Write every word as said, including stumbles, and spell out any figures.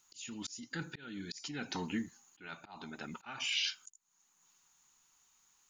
Question aussi impérieuse qu'inattendue de la part de madame H.